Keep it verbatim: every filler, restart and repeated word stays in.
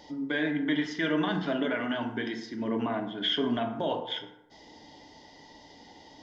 Beh, il bellissimo romanzo allora non è un bellissimo romanzo, è solo un abbozzo.